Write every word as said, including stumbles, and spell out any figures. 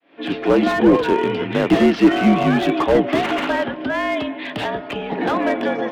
To place water in the nether. It is if you use a cauldron.